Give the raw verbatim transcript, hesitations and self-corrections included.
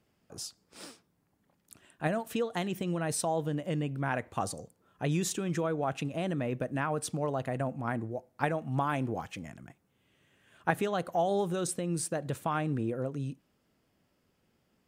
I don't feel anything when I solve an enigmatic puzzle. I used to enjoy watching anime, but now it's more like I don't mind wa- I don't mind watching anime. I feel like all of those things that define me, or at least